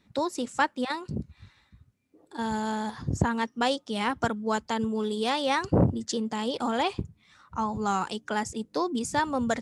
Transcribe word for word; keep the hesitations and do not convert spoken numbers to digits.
itu sifat yang uh, sangat baik ya, perbuatan mulia yang dicintai oleh Allah. Ikhlas itu bisa member,